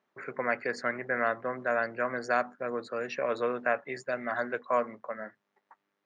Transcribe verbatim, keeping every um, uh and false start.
شوفی کمک رسانی به مردم در انجام ضبط و گزارش آزار و تبعیض در محل کار می‌کنن.